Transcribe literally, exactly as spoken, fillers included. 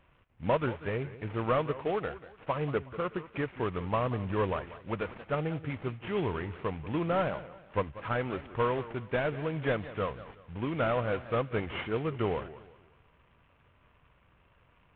Mother's Day is around the corner. Find the perfect gift for the mom in your life with a stunning piece of jewelry from Blue Nile. From timeless pearls to dazzling gemstones, Blue Nile has something she'll adore.